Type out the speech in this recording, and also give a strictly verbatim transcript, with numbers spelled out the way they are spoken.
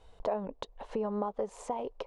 Don't, for your mother's sake.